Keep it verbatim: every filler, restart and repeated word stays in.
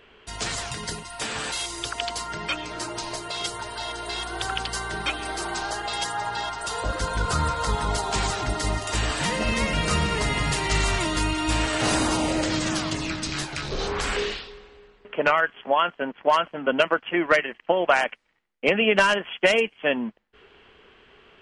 Kennard Swanson. Swanson, the number two rated fullback in the United States, and